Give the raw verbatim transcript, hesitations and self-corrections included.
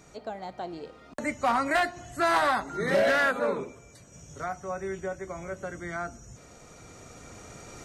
करण्यात आली आहे। काँग्रेसचा राष्ट्रवादी विद्यार्थी काँग्रेस तर्फे आज